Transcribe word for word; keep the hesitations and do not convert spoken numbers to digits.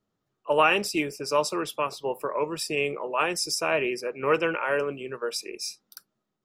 Alliance Youth is also responsible for overseeing Alliance Societies at Northern Ireland universities.